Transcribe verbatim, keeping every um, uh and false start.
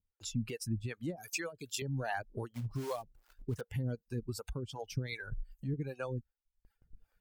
to get to the gym. Yeah, if you're like a gym rat or you grew up with a parent that was a personal trainer, you're going to know